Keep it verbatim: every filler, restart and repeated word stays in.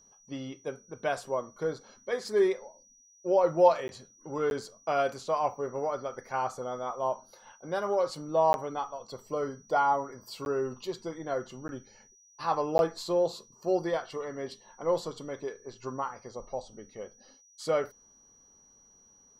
the, the, the best one. Because basically what I wanted was uh, to start off with, I wanted like the castle and that lot. And then I wanted some lava and that lot to flow down and through, just to, you know, to really have a light source for the actual image, and also to make it as dramatic as I possibly could. So